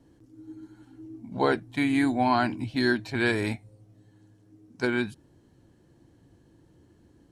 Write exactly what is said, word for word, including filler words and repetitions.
What do you want here today that is